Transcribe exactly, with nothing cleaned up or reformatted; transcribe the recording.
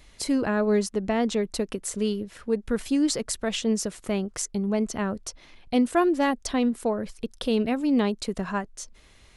two hours the badger took its leave with profuse expressions of thanks and went out, and from that time forth it came every night to the hut.